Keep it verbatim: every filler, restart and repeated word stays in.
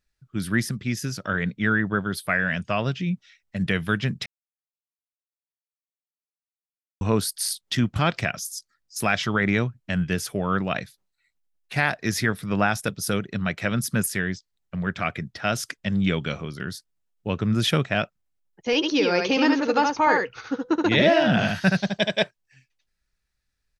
whose recent pieces are in Erie Rivers Fire Anthology and Divergent hosts two podcasts, Slasher Radio and This Horror Life. Kat is here for the last episode in my Kevin Smith series, and we're talking Tusk and Yoga Hosers. Welcome to the show, Kat. Thank, Thank you. you. I, I came, came in, in for the best part. part. Yeah.